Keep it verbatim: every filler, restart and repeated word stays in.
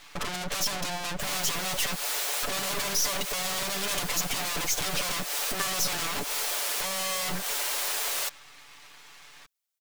como paciente me influencia mucho, como el concepto de dinero que se tiene en el extranjero, no me suena.